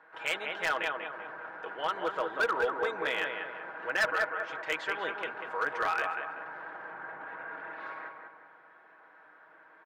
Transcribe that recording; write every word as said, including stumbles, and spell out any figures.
Canyon County, the one with a literal wingman, whenever she takes her Lincoln for a drive.